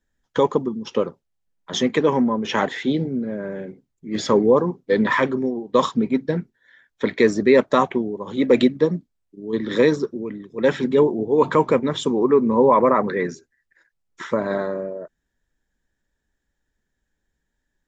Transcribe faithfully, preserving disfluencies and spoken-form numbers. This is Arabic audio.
كوكب المشتري. عشان كده هم مش عارفين آه، يصوروا لأن حجمه ضخم جدا، فالجاذبية بتاعته رهيبة جدا، والغاز والغلاف الجوي، وهو كوكب نفسه بيقولوا إن هو عبارة عن غاز. ف